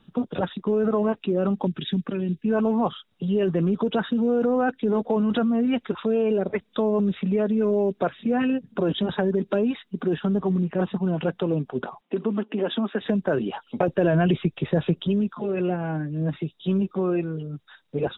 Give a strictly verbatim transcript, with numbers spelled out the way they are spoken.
por tráfico de drogas quedaron con prisión preventiva los dos, y el de microtráfico de drogas quedó con otras medidas que fue el arresto domiciliario parcial, prohibición de salir del país y prohibición de comunicarse con el resto de los imputados. Tiempo de investigación sesenta días. Falta el análisis que se hace químico de la análisis químico del, de la